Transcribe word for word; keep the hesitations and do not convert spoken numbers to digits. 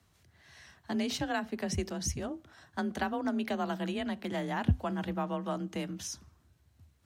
En eixa gràfica situació, entrava una mica d'alegria en aquella llar quan arribava el bon temps.